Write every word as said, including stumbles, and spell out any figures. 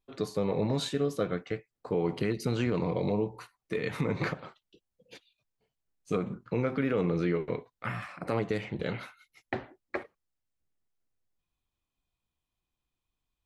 っとその面白さが結構芸術の授業の方がおもろくって、なんか、そう、音楽理論の授業、あー、頭痛い、みたいな。